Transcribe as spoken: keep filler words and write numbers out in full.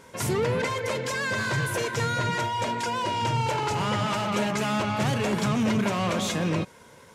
सूरज चांद सितारों को आग लगा कर हम रोशन